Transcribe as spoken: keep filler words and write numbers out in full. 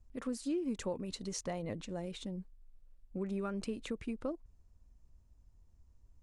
It was you who taught me to disdain adulation. Will you unteach your pupil?